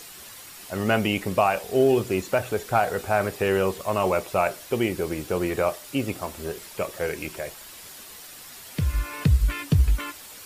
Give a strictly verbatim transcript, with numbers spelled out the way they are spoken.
And remember, you can buy all of these specialist kite repair materials on our website, w w w dot easy composites dot co dot u k.